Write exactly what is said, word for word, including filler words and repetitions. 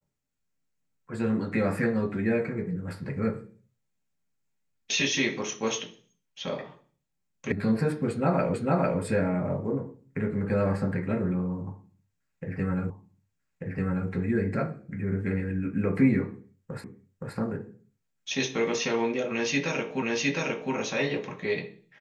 Pues la motivación autodidacta creo que tiene bastante que ver. Sí, sí, por supuesto. O sea, Entonces, pues nada, pues nada, o sea, bueno, creo que me queda bastante claro lo, el tema de la, el tema de la autoayuda y tal. Yo creo que lo, lo pillo bast- bastante. sí, espero que si algún día lo necesitas, recu- necesitas, recurras a ella, porque